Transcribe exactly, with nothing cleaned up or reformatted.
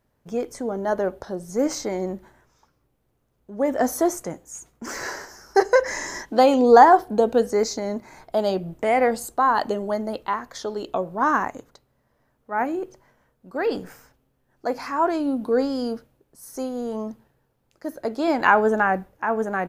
get to another position with assistance. They left the position in a better spot than when they actually arrived, right? Grief. Like, how do you grieve seeing, because again, I was an I, I was an